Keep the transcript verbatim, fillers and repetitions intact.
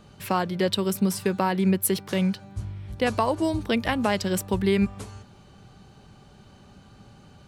Gefahr, die der Tourismus für Bali mit sich bringt. Der Bauboom bringt ein weiteres Problem.